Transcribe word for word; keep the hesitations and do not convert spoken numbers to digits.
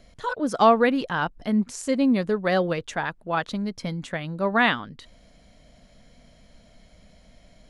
Tot was already up and sitting near the railway track watching the tin train go round.